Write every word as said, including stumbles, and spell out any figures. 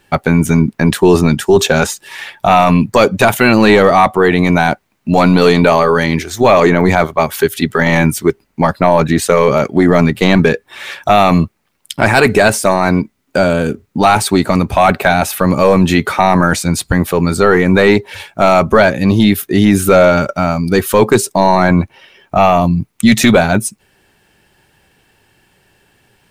weapons and, and tools in the tool chest, um, but definitely are operating in that one million dollars range as well. You know, we have about fifty brands with Marknology, so uh, we run the gambit. Um, I had a guest on uh, last week on the podcast from O M G Commerce in Springfield, Missouri, and they, uh, Brett, and he, he's, uh, um, they focus on um, YouTube ads.